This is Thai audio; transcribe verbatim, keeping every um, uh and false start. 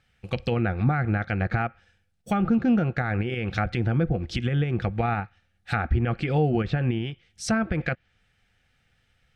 กับตัวหนังมากนักกันนะครับความครึ่งๆกลางๆนี้เองครับจึงทำให้ผมคิดเล่นๆครับว่าหากพินอคคิโอเวอร์ชันนี้สร้างเป็น